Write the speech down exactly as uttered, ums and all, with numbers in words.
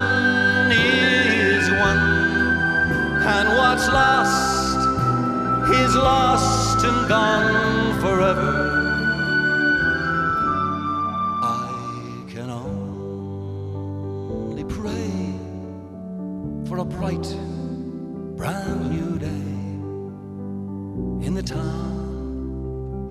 is won, and what's lost is lost and gone forever. I can only pray for a bright, brand new day in the town